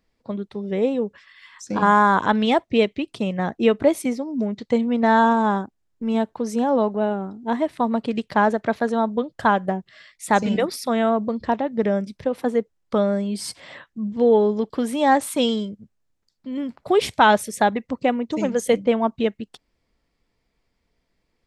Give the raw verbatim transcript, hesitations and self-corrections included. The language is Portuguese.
quando tu veio, Sim. a, a minha pia é pequena e eu preciso muito terminar minha cozinha logo, a, a reforma aqui de casa para fazer uma bancada, sabe? Meu Sim. sonho é uma bancada grande para eu fazer pães, bolo, cozinhar assim, hum, com espaço, sabe? Porque é muito ruim Sim, você sim. ter uma pia pequena.